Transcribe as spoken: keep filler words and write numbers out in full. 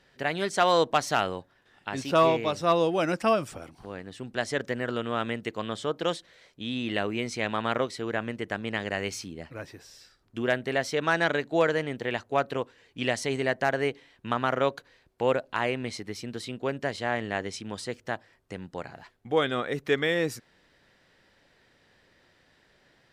Extrañó el sábado pasado. Así el sábado que, pasado, bueno, estaba enfermo. Bueno, es un placer tenerlo nuevamente con nosotros y la audiencia de Mamá Rock seguramente también agradecida. Gracias. Durante la semana, recuerden, entre las cuatro y las seis de la tarde, Mamá Rock por A M setecientos cincuenta, ya en la decimosexta temporada. Bueno, este mes